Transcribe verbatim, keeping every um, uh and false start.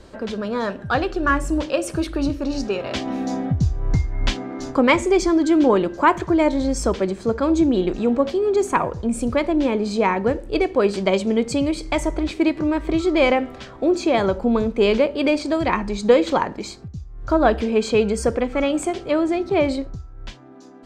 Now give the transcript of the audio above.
De manhã, olha que máximo esse cuscuz de frigideira. Comece deixando de molho quatro colheres de sopa de flocão de milho e um pouquinho de sal em cinquenta mililitros de água e depois de dez minutinhos é só transferir para uma frigideira. Unte ela com manteiga e deixe dourar dos dois lados. Coloque o recheio de sua preferência, eu usei queijo.